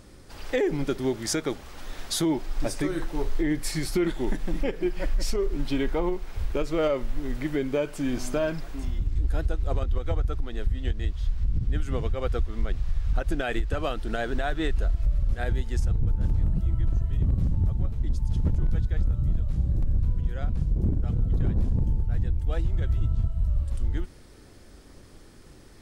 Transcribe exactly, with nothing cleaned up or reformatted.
Eh, mutatuba kwisaka. So historical. It's historical. So njirekaho, that's why I've given that uh, stand. Kanta abantu bakaba batakumanya vinyo nenshi. Nebujuma bakaba batakumanya. Hati na leta abantu nabeta nabegesa ngo batandike kwinga ibujumiri. Akwa igiti cyo kachi kachi tatwida kugira ndango kujanye. Najya twahinga bingi. Tutunge